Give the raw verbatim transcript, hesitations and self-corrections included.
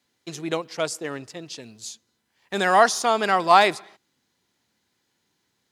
means we don't trust their intentions. And there are some in our lives